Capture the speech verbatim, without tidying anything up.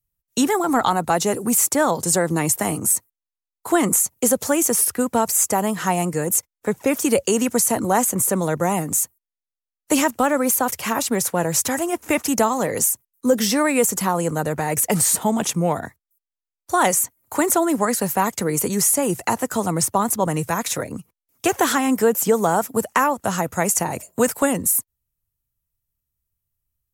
Even when we're on a budget, we still deserve nice things. Quince is a place to scoop up stunning high-end goods for fifty to eighty percent less than similar brands. They have buttery soft cashmere sweaters starting at fifty dollars, luxurious Italian leather bags, and so much more. Plus, Quince only works with factories that use safe, ethical, and responsible manufacturing. Get the high-end goods you'll love without the high price tag with Quince.